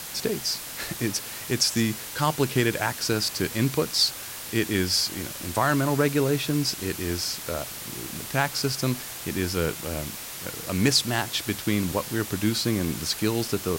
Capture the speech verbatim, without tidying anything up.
States. It's it's the complicated access to inputs. It is you know, environmental regulations. It is uh, the tax system. It is a, a a mismatch between what we're producing and the skills that the